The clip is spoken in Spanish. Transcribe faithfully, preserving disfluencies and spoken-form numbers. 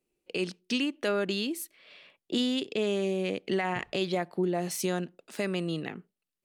el clítoris y eh, la eyaculación femenina.